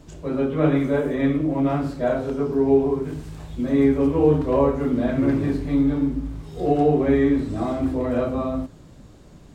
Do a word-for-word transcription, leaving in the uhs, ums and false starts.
For the dwelling therein one are scattered abroad. May the Lord God remember his kingdom always, now and forever.